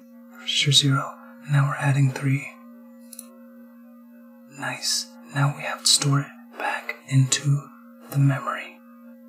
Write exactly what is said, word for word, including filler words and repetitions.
First you're zero, now we're adding three. Nice. Now we have to store it back into the memory.